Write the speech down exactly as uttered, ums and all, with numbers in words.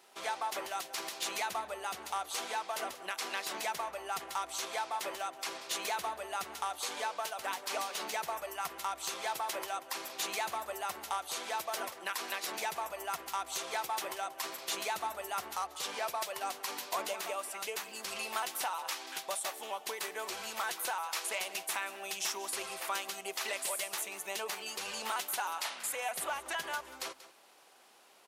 She a bubble up, she a bubble up, up, she a bubble up, nah, nah, she a bubble up, up, she a bubble up, she a bubble up, up, she a bubble up, that girl, she a bubble up, up, she a bubble up, she a bubble up, up, she a bubble up, nah, nah, she a bubble up, up, she a bubble up, she a bubble up, up, she a bubble up. All them girls say they really, really matter, but so far one way they don't really matter. Say anytime when you show, say you find you the flex, all them things they don't really, really matter. Say I swat up.